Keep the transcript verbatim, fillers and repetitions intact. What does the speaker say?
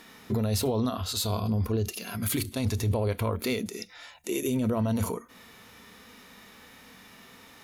I Solna så sa någon politiker, men flytta inte till Bagartorp, det, det, det, det är inga bra människor.